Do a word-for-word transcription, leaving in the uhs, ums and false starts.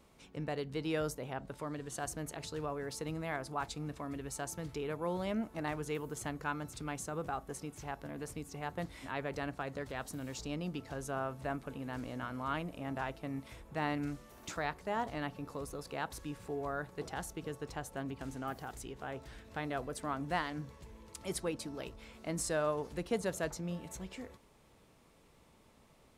embedded videos. They have the formative assessments. Actually, while we were sitting there, I was watching the formative assessment data roll in, and I was able to send comments to my sub about this needs to happen or this needs to happen. I've identified their gaps in understanding because of them putting them in online, and I can then track that and I can close those gaps before the test, because the test then becomes an autopsy. If I find out what's wrong then, it's way too late. And so the kids have said to me, it's like you're